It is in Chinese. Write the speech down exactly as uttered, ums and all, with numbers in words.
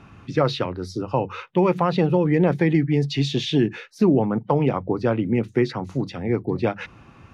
比较小的时候，都会发现说，原来菲律宾其实是是我们东亚国家里面非常富强一个国家。